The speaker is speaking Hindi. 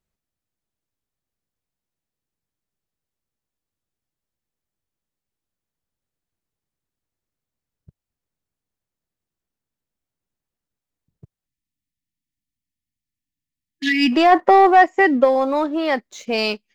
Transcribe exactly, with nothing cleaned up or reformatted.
आइडिया तो वैसे दोनों ही अच्छे हैं।